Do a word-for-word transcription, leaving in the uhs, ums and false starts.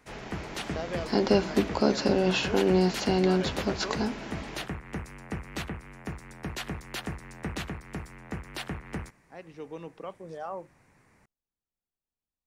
Are there food courts or restaurants near Ceylon Sports Club? Ah, ele jogou no próprio Real?